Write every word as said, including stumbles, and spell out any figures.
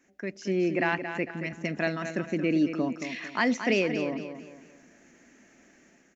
Eccoci, grazie come sempre al nostro Federico. Alfredo.